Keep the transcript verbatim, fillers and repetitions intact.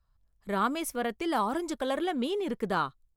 ராமேஸ்வரத்தில் ஆரஞ்சு கலர்ல மீன் இருக்குதா?